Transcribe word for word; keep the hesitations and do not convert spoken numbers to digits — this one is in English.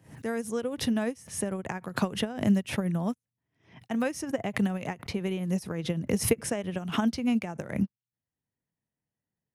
There is little to no settled agriculture in the true north, and most of the economic activity in this region is fixated on hunting and gathering.